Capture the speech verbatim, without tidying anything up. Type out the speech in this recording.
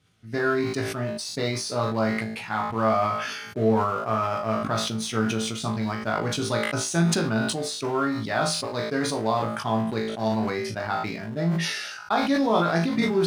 very different space of like a Capra or a, a Preston Sturgis or something like that, which is like a sentimental story, yes, but like there's a lot of conflict on the way to the happy ending. I get a lot of, I get people who